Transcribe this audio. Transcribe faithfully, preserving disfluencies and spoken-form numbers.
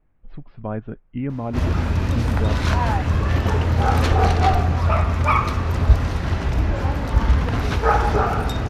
Zugsweise ehemalige Industriegewerbe.